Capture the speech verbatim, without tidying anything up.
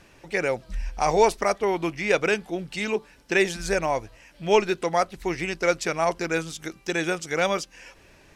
Qualquerão. Arroz prato do dia branco, um quilo, três reais e dezenove centavos. Molho de tomate Fugini tradicional, trezentas gramas,